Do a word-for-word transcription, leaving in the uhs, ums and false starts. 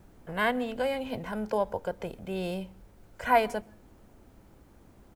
หน้านี้ก็ยังเห็นทำตัวปกติดีใครจะ